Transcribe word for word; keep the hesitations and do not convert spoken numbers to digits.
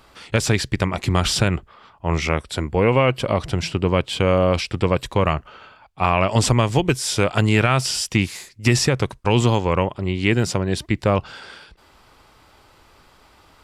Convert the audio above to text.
Ja sa ich spýtam, aký máš sen? On, že chcem bojovať a chcem študovať, študovať Korán. Ale on sa ma vôbec ani raz z tých desiatok rozhovorov, ani jeden sa ma nespýtal,